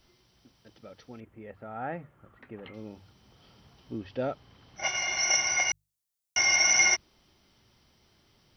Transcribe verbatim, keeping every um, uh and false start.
That's about twenty P S I. Let's give it a little boost up.